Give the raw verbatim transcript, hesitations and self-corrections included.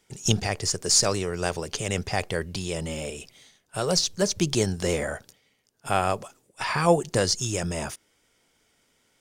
impact us at the cellular level. It can't impact our D N A. Uh, let's let's begin there. Uh, how does E M F